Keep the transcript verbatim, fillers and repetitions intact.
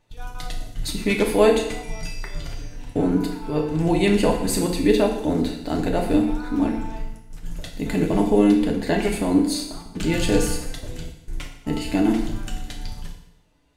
mich mega gefreut und wo ihr mich auch ein bisschen motiviert habt und danke dafür schon mal. Den könnt ihr auch noch holen, der Kleinstadt für uns, D H S, hätte ich gerne.